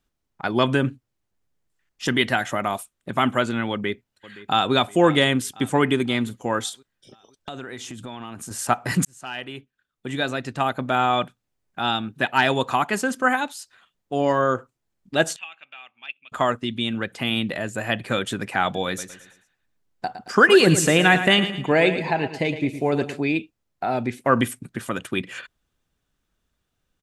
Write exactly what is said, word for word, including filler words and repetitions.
I love them. Should be a tax write-off. If I'm president, it would be. Uh, we got four games. Before we do the games, of course, other issues going on in society. Would you guys like to talk about um, the Iowa caucuses, perhaps? Or let's talk about Mike McCarthy being retained as the head coach of the Cowboys. Uh, pretty, pretty insane, insane, I think. I think. Greg, Greg had a take before the tweet, uh, before, or before, before the tweet.